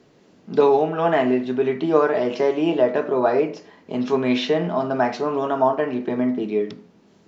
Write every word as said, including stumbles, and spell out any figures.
The Home Loan Eligibility or H L E letter provides information on the maximum loan amount and repayment period.